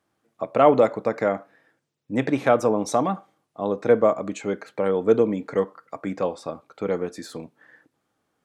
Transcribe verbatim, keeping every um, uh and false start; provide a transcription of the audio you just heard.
A pravda ako taká neprichádza len sama, ale treba, aby človek spravil vedomý krok a pýtal sa, ktoré veci sú